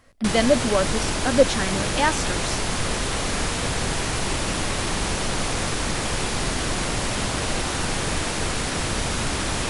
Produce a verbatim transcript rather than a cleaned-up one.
and then the dwarfest of the China asters.